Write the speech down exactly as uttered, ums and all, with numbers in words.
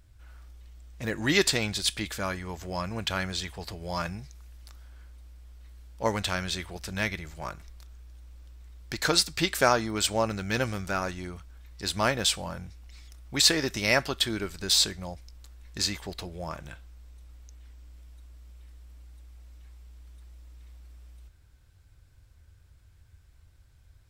and it reattains its peak value of one when time is equal to one, or when time is equal to negative one. Because the peak value is one and the minimum value is minus one, we say that the amplitude of this signal is equal to one.